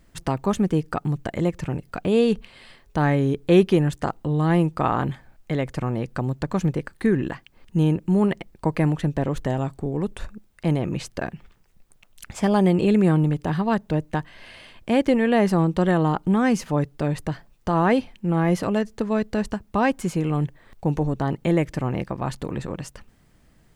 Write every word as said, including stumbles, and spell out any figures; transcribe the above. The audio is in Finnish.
kiinnostaa kosmetiikka, mutta elektroniikka ei, tai ei kiinnosta lainkaan elektroniikka, mutta kosmetiikka kyllä, niin mun kokemuksen perusteella kuulut enemmistöön. Sellainen ilmiö on nimittäin havaittu, että Eetyn yleisö on todella naisvoittoista tai naisoletettu voittoista, paitsi silloin, kun puhutaan elektroniikan vastuullisuudesta.